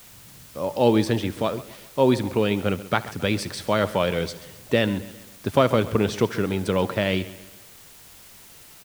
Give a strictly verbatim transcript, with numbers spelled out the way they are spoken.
always essentially fi always employing kind of back to basics firefighters, then the firefighters put in a structure that means they're okay.